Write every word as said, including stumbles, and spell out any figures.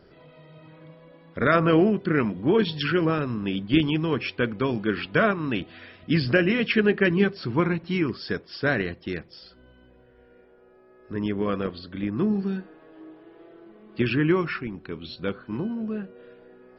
Рано утром гость желанный, день и ночь так долго жданный, издалече, наконец, воротился царь-отец. На него она взглянула, тяжелешенько вздохнула